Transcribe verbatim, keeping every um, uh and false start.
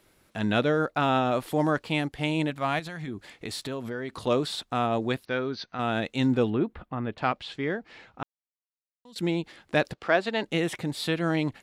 Another uh, former campaign advisor who is still very close uh, with those uh, in the loop on the top sphere uh, tells me that the president is considering